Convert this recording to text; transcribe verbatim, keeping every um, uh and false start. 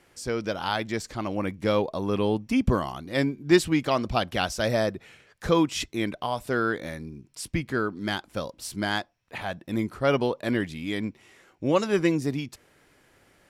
So that I just kind of want to go a little deeper on. And this week on the podcast, I had coach and author and speaker Matt Phillips. Matt had an incredible energy. And one of the things that he